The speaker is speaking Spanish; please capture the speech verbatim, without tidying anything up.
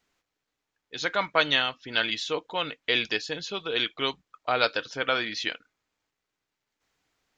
Esa campaña finalizó con el descenso del club a la Tercera División.